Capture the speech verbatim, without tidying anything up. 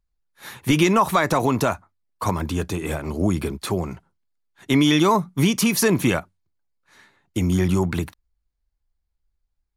»Wir gehen noch weiter runter«, kommandierte er in ruhigem Ton. »Emilio, wie tief sind wir?« Emilio blickte